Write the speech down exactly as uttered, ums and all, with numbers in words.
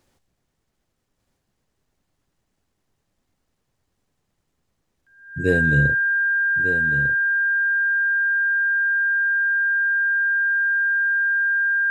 네네. 네네.